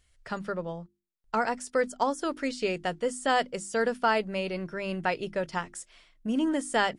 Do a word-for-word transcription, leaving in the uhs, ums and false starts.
comfortable. Our experts also appreciate that this set is certified made in green by Ecotex, meaning the set